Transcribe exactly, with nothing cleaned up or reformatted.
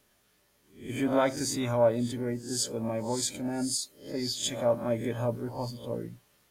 If you'd like to see how I integrate this with my voice commands, please check out my GitHub repository.